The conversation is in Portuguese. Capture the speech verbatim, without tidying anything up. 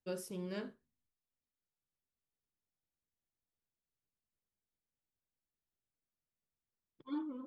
assim, né? Uhum.